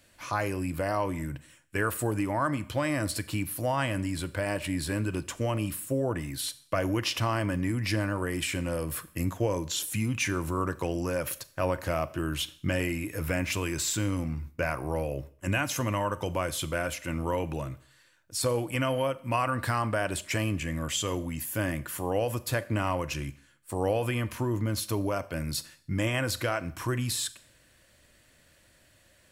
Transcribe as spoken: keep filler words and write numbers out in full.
highly valued. Therefore, the Army plans to keep flying these Apaches into the twenty forties, by which time a new generation of, in quotes, future vertical lift helicopters may eventually assume that role. And that's from an article by Sebastian Roblin. So, you know what? Modern combat is changing, or so we think. For all the technology, for all the improvements to weapons, man has gotten pretty